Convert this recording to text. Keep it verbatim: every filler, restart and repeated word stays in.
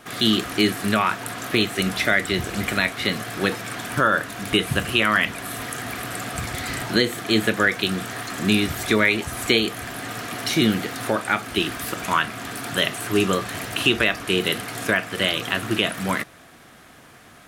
he is not facing charges in connection with her disappearance. This is a breaking news story. Stay tuned for updates on this. We will keep updated throughout the day as we get more